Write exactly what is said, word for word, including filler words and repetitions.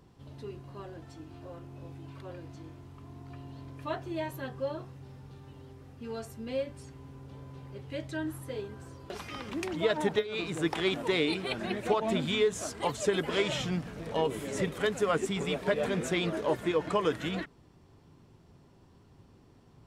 to ecology or of ecology. Forty years ago, he was made a patron saint. Yeah, today is a great day. forty years of celebration of Saint Francis of Assisi, patron saint of the ecology.